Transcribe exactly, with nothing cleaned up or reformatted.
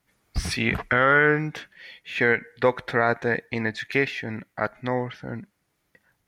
She earned her doctorate in education at Northern